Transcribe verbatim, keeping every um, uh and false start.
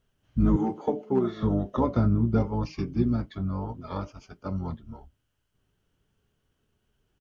Nous vous proposons quant à nous d'avancer dès maintenant grâce à cet amendement.